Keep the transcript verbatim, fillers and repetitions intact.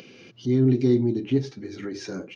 He only gave me the gist of his research.